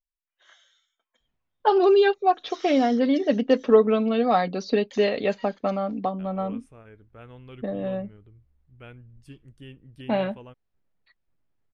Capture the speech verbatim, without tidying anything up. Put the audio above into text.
Ama onu yapmak çok eğlenceliydi de bir de programları vardı. Sürekli yasaklanan, Ya banlanan. orası ayrı. Ben onları e, kullanmıyordum. Ben ge- ge- gaming e, falan